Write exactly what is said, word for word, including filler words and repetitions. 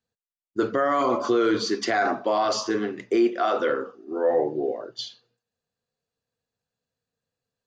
The borough includes the town of Boston and eight other rural wards.